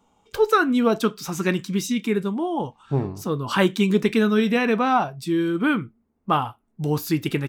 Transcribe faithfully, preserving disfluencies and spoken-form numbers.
登山にはちょっとさすがに厳しいけれども、うん、そのハイキング的なノリであれば十分まあ防水的な